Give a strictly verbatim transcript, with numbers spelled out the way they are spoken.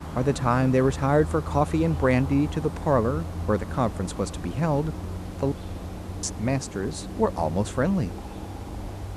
By the time they retired for coffee and brandy to the parlor where the conference was to be held, the masters were almost friendly.